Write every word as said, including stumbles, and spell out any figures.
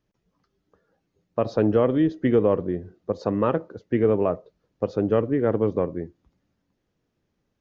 Per Sant Jordi, espiga d'ordi; per Sant Marc, espiga de blat; per Sant Jordi, garbes d'ordi.